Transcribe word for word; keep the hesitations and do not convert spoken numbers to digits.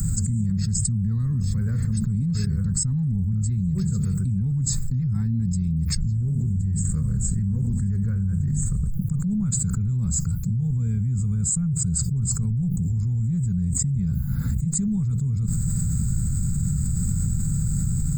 меншасцю ў Беларусі, што іншыя таксама могуць дзейнічаць і могуць легальна дзейнічаць. Могут действовать и могут легально действовать. Патлумачьте, калі ласка, новыя візавыя санкцыі з польскага боку ўжо ўведзеныя ці не? І ці можа той жа